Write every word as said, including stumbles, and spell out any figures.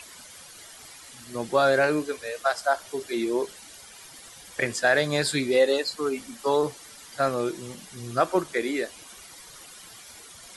No puede haber algo que me dé más asco que yo pensar en eso y ver eso y, y todo. O sea, no- una porquería.